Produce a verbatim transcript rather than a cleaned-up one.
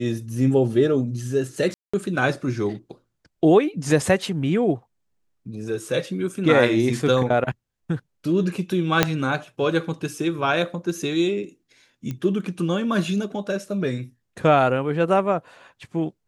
Eles desenvolveram dezessete mil finais pro jogo, pô. Oi? dezessete mil? dezessete mil Que é finais. isso, Então, cara? tudo que tu imaginar que pode acontecer, vai acontecer. E, e tudo que tu não imagina acontece também. Caramba, eu já tava, tipo,